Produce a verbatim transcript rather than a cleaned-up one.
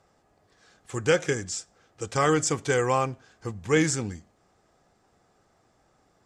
For decades, the tyrants of Tehran have brazenly